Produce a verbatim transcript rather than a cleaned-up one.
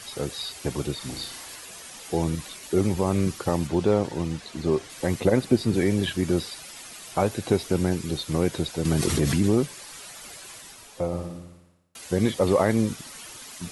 als der Buddhismus. Und irgendwann kam Buddha und so ein kleines bisschen so ähnlich wie das Alte Testament und das Neue Testament in der Bibel. Äh, wenn ich, also ein